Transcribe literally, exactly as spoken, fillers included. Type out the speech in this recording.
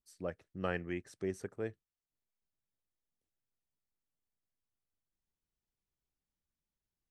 It's like nine weeks basically.